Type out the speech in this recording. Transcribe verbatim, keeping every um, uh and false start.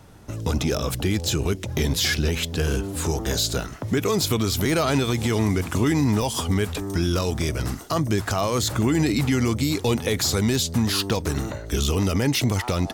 Und die AfD zurück ins schlechte Vorgestern. Mit uns wird es weder eine Regierung mit Grünen noch mit Blau geben. Ampelchaos, grüne Ideologie und Extremisten stoppen. Gesunder Menschenverstand